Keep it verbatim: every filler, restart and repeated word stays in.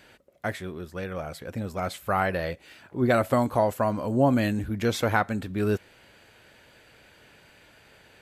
Actually, it was later last week. I think it was last Friday. We got a phone call from a woman who just so happened to be listening.